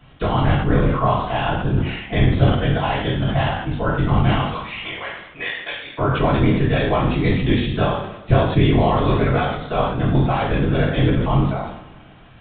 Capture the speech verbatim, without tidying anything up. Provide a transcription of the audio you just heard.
Don had really crossed paths, and, and something that I did in the past he's working on now. So anyway, Nick, thank you for joining me today. Why don't you introduce yourself, tell us who you are, a little bit about yourself, and then we'll dive into the, into the fun stuff.